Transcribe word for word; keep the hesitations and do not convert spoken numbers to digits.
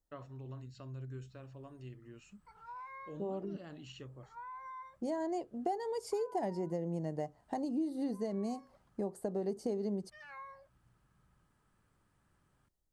Etrafında olan insanları göster falan diyebiliyorsun. Onlar da Doğru. yani iş yapar. Yani ben ama şeyi tercih ederim yine de. Hani yüz yüze mi yoksa böyle çevrim içi